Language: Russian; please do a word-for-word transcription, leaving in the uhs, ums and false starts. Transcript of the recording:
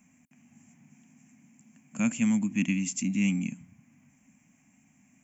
как я могу перевести деньги